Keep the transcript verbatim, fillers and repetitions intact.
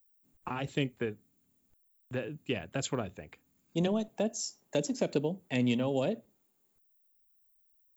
I think that that yeah, that's what I think. You know what? That's that's acceptable. And you know what?